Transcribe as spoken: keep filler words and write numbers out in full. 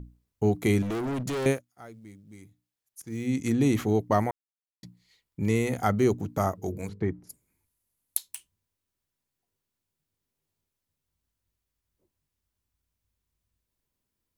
Òkè Ìléru jẹ́ agbègbè tí ilé ìfowópamọ́ ní Abẹ́òkúta, Ogun State.